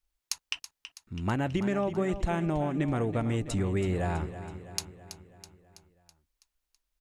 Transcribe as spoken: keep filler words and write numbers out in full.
Manathi mĩrongo ĩtano nĩ marũgamĩtio wĩra.